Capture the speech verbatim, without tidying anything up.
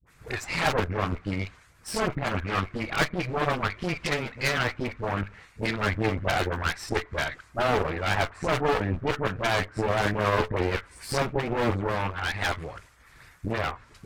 is have a drum key, some kind of drum key. I keep one on my keychain and I keep one in my gig bag or my stick bag. Always. I have several in different bags so I know, okay, if something goes wrong, I have one. Now,